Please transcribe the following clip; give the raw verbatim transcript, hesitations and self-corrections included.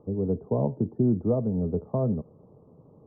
with a twelve to two drubbing of the Cardinals.